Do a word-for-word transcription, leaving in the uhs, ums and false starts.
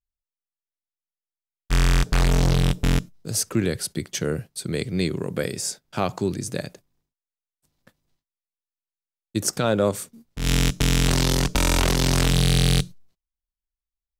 a Skrillex picture to make Neurobass. How cool is that? It's kind of